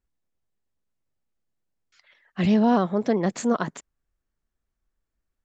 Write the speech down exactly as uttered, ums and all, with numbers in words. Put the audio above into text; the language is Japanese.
あれは本当に夏の暑